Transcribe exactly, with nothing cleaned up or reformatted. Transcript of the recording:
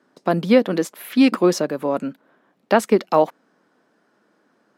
expandiert und ist viel größer geworden. Das gilt auch